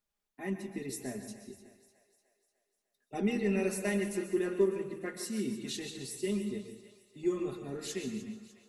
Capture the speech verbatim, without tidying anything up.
Антиперистальтики. По мере нарастания циркуляторной гипоксии кишечной стенки, ионных нарушений,